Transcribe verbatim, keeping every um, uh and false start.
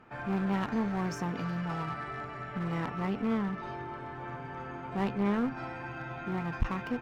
You're not in a war zone anymore. Not right now. Right now, you're in a pocket